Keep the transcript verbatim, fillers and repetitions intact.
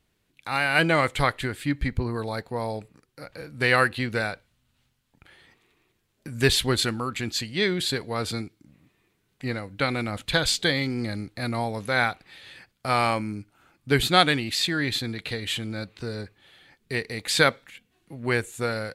I, I know I've talked to a few people who are like, well, uh, they argue that this was emergency use. It wasn't, you know, done enough testing and, and all of that. Um, there's not any serious indication that the, except with uh,